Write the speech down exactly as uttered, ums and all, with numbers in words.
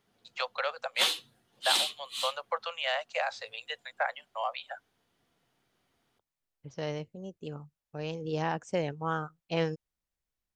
yo creo que también da un montón de oportunidades que hace veinte, treinta años no había. Eso es definitivo. Hoy en día accedemos a, en